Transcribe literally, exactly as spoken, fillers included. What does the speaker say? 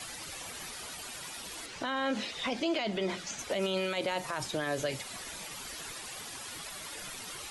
Um, I think I'd been, I mean, my dad passed when I was like